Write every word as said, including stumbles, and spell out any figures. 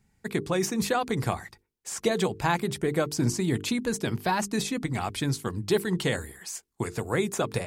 Marketplace and shopping cart. Schedule package pickups and see your cheapest and fastest shipping options from different carriers with rates up to